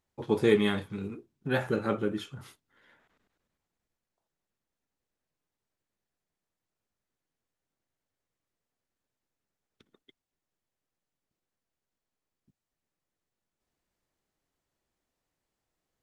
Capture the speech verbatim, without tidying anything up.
خطوتين يعني في الرحلة الهبلة دي شوية.